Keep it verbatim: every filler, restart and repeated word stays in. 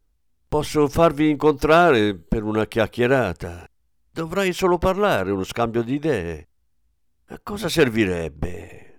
Posso farvi incontrare per una chiacchierata. Dovrei solo parlare, uno scambio di idee. A cosa servirebbe?